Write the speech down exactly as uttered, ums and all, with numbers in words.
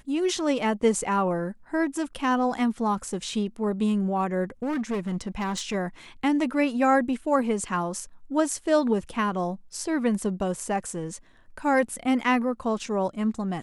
Usually at this hour, herds of cattle and flocks of sheep were being watered or driven to pasture, and the great yard before his house was filled with cattle, servants of both sexes, carts, and agricultural implements.